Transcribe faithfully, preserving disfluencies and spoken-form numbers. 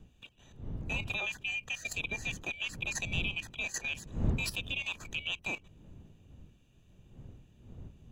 Entre los clientes y servicios que más presionaron los precios, destacaron el